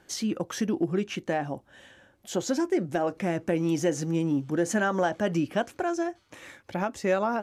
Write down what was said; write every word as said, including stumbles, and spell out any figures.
oxidu uhličitého. Co se za ty velké peníze změní? Bude se nám lépe dýchat v Praze? Praha přijala